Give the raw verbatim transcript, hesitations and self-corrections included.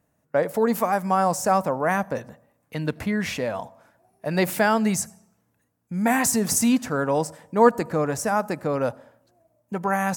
right? forty-five miles south of Rapid in the Pierce Shale. And they found these massive sea turtles, North Dakota, South Dakota, Nebraska,